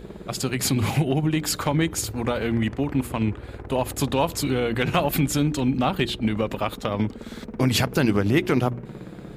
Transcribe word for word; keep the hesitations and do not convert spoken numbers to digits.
Asterix und Obelix Comics, wo da irgendwie Boten von Dorf zu Dorf zu, äh, gelaufen sind und Nachrichten überbracht haben. Und ich habe dann überlegt und habe